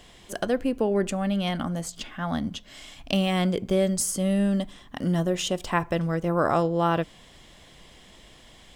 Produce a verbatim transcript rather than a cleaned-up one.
Other people were joining in on this challenge. And then soon another shift happened where there were a lot of